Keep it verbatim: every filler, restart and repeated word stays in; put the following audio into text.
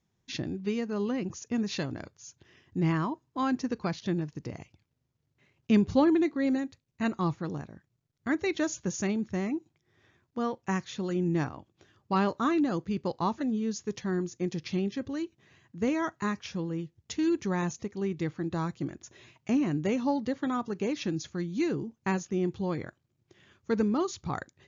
via the links in the show notes. Now, on to the question of the day. Employment agreement and offer letter. Aren't they just the same thing? Well, actually, no. While I know people often use the terms interchangeably, they are actually two drastically different documents, and they hold different obligations for you as the employer. For the most part,